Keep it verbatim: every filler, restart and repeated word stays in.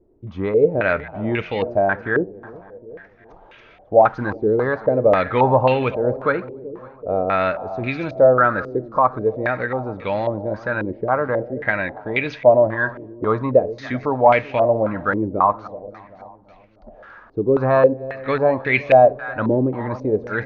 Jay had a beautiful attack here. Watching this earlier, it's kind of a go-va-ho with Earthquake. Uh, so he's going to start around the six o'clock position. Yeah, there goes his golem. He's going to send in the Shattered Entry, kind of create his funnel here. You always need that super wide funnel when you're bringing Valks. So goes ahead, goes ahead and creates that. In a moment, you're going to see this Earth